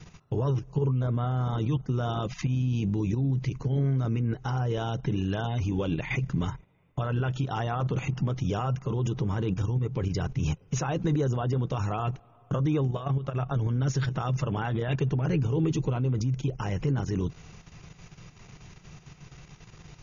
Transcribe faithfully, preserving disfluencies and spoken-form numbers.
وَاذْكُرْنَ مَا يُتْلَى فِي بُيُوتِكُنَّ مِنْ آيَاتِ اللَّهِ وَالْحِكْمَةِ, और अल्लाह की आयात और हिकमत याद करो जो तुम्हारे घरों में पढ़ी जाती है। इस आयत में भी अज़वाज मुतहरात रज़ियल्लाहु तआला अन्हुन्ना से खिताब फरमाया गया कि तुम्हारे घरों में जो कुरान मजीद की आयतें नाजिल होती